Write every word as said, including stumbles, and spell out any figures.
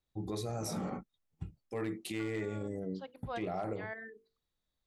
o cosas así. Porque, O sea que puedes claro, diseñar.